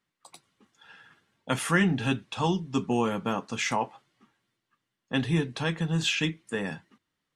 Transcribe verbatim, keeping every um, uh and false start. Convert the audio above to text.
A friend had told the boy about the shop, and he had taken his sheep there.